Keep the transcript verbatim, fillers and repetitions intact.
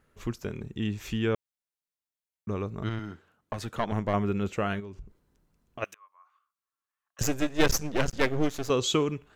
fuldstændig i fire eller sådan noget. Mm. Og så kommer han bare med den der triangle. Og det var bare... Altså, det, jeg, sådan, jeg, jeg kan huske, at jeg sad og så den,